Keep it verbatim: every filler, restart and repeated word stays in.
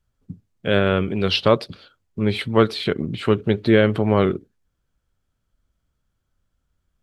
ähm, in der Stadt. Und ich wollte, ich, ich wollte mit dir einfach mal